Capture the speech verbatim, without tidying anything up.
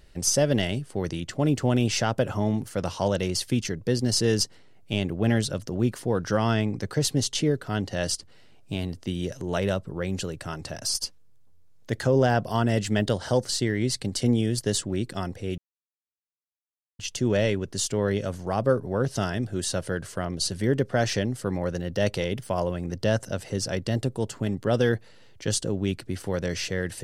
and seven A for the twenty twenty Shop at Home for the Holidays featured businesses, and winners of the Week four drawing, the Christmas Cheer Contest, and the Light Up Rangeley Contest. The Collab On Edge Mental Health Series continues this week on page two A with the story of Robert Wertheim, who suffered from severe depression for more than a decade following the death of his identical twin brother just a week before their shared